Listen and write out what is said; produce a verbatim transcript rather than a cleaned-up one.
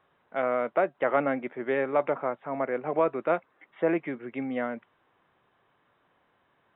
다 자가난기 페베 랍다카 상마레 학바도다 셀리큐 브김이야